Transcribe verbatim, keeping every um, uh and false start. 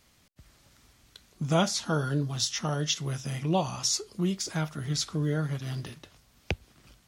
Thus Hearn was charged with a loss weeks after his career had ended.